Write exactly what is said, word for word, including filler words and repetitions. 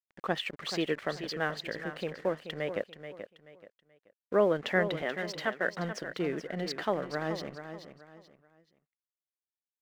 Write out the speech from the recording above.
The question proceeded from his master, who came forth to make it. Roland turned to him, his temper unsubdued, and his color rising.